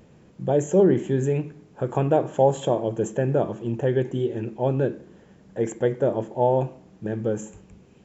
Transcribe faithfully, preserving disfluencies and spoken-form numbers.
by so refusing her conduct falls short of the standard of integrity and honour expected of all members